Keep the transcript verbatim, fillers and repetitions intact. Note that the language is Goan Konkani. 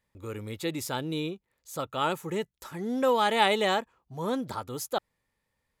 गर्मेच्या दिसांनी सकाळफुडें थंड वारें आयल्यार मन धादोसता.